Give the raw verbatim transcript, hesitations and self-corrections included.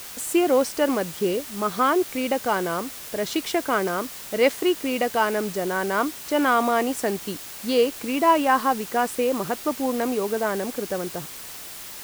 अस्य रोस्टर् मध्ये महान् क्रीडकानां, प्रशिक्षकाणां, रेफ़री क्रीडकानां जनानां च नामानि सन्ति, ये क्रीडायाः विकासे महत्त्वपूर्णं योगदानं कृतवन्तः।